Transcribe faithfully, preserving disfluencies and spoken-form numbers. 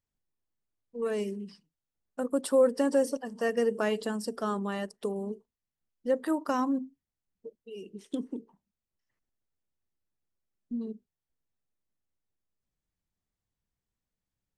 वही। और कुछ छोड़ते हैं तो ऐसा लगता है अगर बाई चांस से काम आया तो, जबकि वो काम हम्म।